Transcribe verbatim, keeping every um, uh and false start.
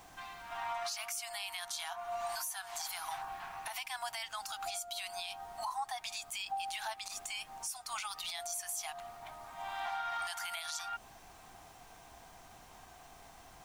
Chez Acciona Energia, nous sommes différents. Avec un modèle d'entreprise pionnier où rentabilité et durabilité sont aujourd'hui indissociables. Notre énergie